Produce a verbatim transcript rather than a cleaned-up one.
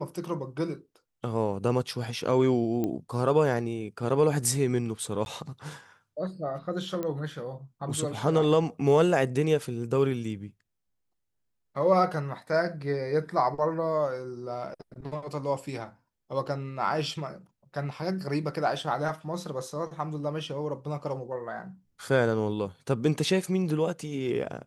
بفتكره بتجلط. اه ده ماتش وحش قوي، وكهربا يعني كهربا الواحد زهق منه بصراحة. اصلا خد الشبكه ومشي اهو، الحمد لله مش وسبحان راجع. الله مولع الدنيا في الدوري الليبي. هو كان محتاج يطلع بره ال- النقطه اللي هو فيها. هو كان عايش م... كان حاجات غريبه كده عايش عليها في مصر، بس هو الحمد لله ماشي اهو، ربنا كرمه بره يعني. فعلا والله. طب انت شايف مين دلوقتي